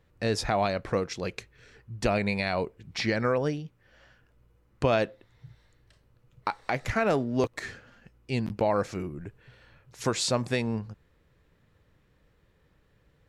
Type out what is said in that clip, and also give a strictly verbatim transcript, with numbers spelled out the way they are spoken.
as how I approach like dining out generally, but I, I kind of look in bar food for something